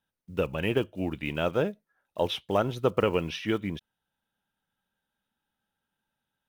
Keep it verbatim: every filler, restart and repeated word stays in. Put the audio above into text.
de manera coordinada els plans de prevenció d'incendis.